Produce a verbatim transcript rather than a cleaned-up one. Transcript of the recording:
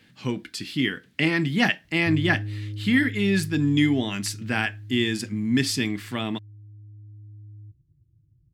hope to hear. And yet, and yet, here is the nuance that is missing from